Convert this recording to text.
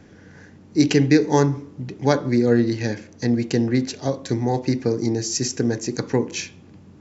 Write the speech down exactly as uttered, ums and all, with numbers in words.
It can build on what we already have, and we can reach out to more people in a systematic approach.